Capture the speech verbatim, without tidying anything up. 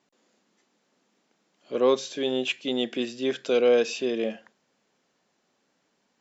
родственнички не пизди вторая серия